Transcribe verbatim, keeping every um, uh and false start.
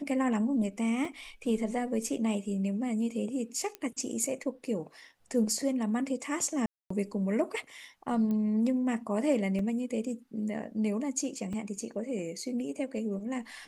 cái lo lắng của người ta á. Thì thật ra với chị này thì nếu mà như thế thì chắc là chị sẽ thuộc kiểu thường xuyên là multitask, làm việc cùng một lúc á. Ờm, nhưng mà có thể là nếu mà như thế thì ờ, nếu là chị chẳng hạn thì chị có thể suy nghĩ theo cái hướng là